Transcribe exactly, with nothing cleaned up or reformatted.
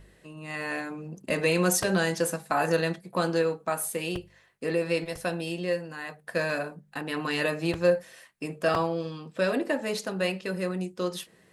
É, é bem emocionante essa fase. Eu lembro que quando eu passei, eu levei minha família. Na época, a minha mãe era viva, então foi a única vez também que eu reuni todos.